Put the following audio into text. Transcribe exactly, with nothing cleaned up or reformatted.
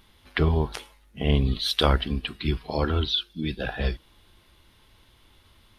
Door and starting to give orders with a heavy